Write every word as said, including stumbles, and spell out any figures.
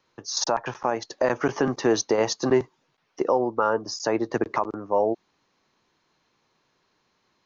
Having sacrificed everything to his destiny, the old man decided to become involved.